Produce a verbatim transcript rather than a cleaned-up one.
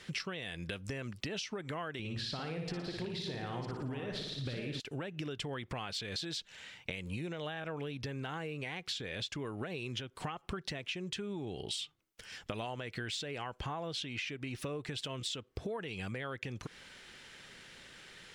trend of them disregarding scientifically sound, risk-based regulatory processes and unilaterally denying access to a range of crop protection tools. The lawmakers say our policy should be focused on supporting American